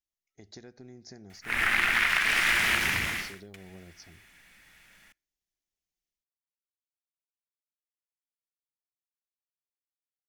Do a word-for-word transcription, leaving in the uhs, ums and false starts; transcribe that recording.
Etxeratu nintzen azken ez ere gogoratzen.